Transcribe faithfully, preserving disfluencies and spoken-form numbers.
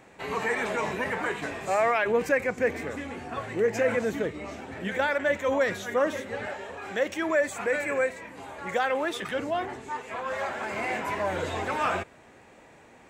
Okay, just go take a picture. All right, we'll take a picture. We're taking this picture. You got to make a wish. First, make your wish. Make your wish. You got a wish? A good one? Come on.